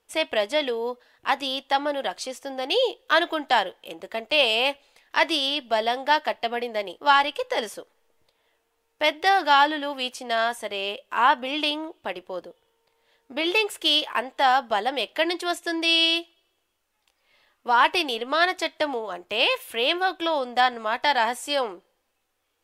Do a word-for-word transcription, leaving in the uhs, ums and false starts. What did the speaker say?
సే ప్రజలు అది తమను రక్షిస్తుందని అనుకుంటారు, ఎందుకంటే అది బలంగా కట్టబడిందని వారికి తెలుసు. పెద్ద గాలులు వీచినా సరే ఆ బిల్డింగ్ పడిపోదు. బిల్డింగ్స్కి అంత బలం ఎక్కడి నుంచి వస్తుంది? వాటి నిర్మాణ చట్టము అంటే ఫ్రేమ్వర్క్లో ఉందా అన్నమాట రహస్యం.